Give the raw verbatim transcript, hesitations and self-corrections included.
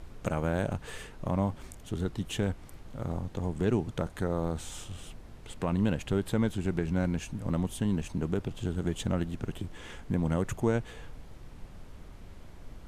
pravé. A ono, co se týče toho viru, tak s, s planými neštovicemi, což je běžné dnešní, onemocnění dnešní doby, protože se většina lidí proti němu neočkuje,